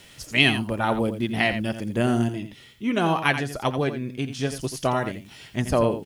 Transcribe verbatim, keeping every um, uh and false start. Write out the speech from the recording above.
film, but I would, didn't have nothing done. And, you know, I just, I wasn't, it just was starting. And so